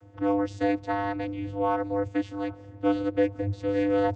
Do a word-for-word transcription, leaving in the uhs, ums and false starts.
grow or save time and use water more efficiently. Those are the big things. So that's